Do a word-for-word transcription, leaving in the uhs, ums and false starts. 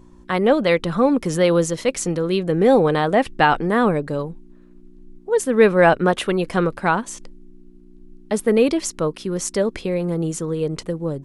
I know they're to home 'cause they was a-fixin' to leave the mill when I left 'bout an hour ago. Was the river up much when you come across?" As the native spoke, he was still peering uneasily into the woods.